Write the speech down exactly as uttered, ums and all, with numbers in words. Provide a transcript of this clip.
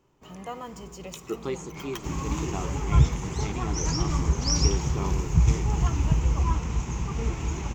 단단한 재질의 스펀지. Replace the keys and fifty thousand containing other costs. Give some